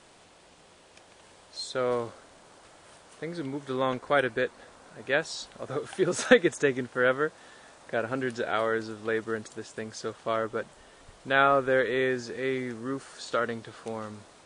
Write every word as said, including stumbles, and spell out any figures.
So things have moved along quite a bit, I guess, although it feels like it's taken forever. Got hundreds of hours of labor into this thing so far, but now there is a roof starting to form.